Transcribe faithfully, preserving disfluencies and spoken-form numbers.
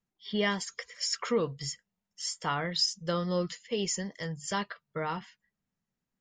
He asked Scrubs stars Donald Faison and Zach Braff